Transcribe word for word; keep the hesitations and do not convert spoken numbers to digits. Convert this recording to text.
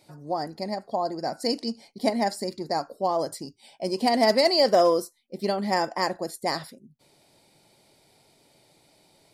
One, you can't have quality without safety. You can't have safety without quality. And you can't have any of those if you don't have adequate staffing.